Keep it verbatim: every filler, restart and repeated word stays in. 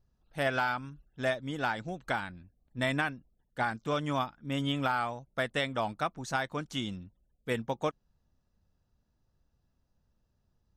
แพร่ลามและมีหลายรูปการในนั้นการตัวยั่วแม่หญิงลาวไปแต่งดองกับผู้ชายคนจีนเป็นปกติ